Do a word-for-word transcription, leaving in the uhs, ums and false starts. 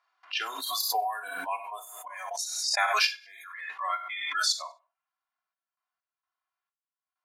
Jones was born in Monmouth, Wales, and established a bakery in Broadmead, Bristol.